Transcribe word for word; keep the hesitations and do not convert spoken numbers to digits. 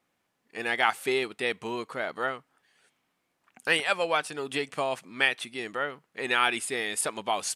And I got fed with that bull crap, bro. I ain't ever watching no Jake Paul match again, bro. And now they saying something about